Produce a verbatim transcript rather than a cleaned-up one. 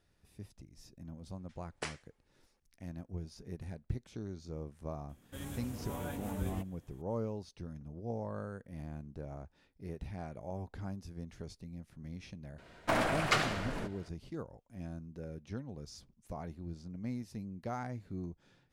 fifties, and it was on the black market. And it was it had pictures of uh, things that were going on with the royals during the war, and uh, it had all kinds of interesting information there. Hitler was a hero, and uh, journalists thought he was an amazing guy who